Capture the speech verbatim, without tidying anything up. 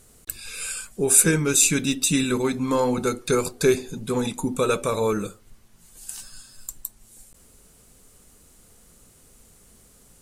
Au fait, monsieur, dit-il rudement au docteur T., dont il coupa la parole.